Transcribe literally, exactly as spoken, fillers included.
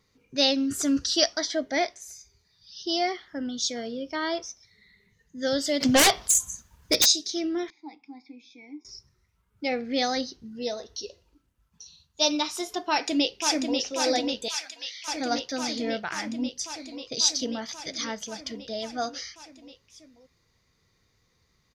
Then some cute little bits here. Let me show you guys. Those are the bits that she came with, like little shoes. They're really, really cute. Then this is the part to make her most like her little hairband that she came with that has little devil.